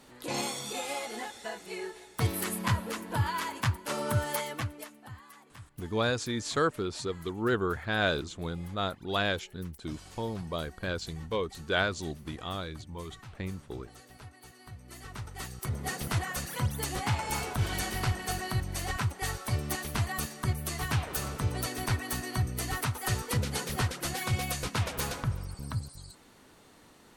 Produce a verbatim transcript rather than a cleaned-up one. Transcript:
The glassy surface of the river has, when not lashed into foam by passing boats, dazzled the eyes most painfully.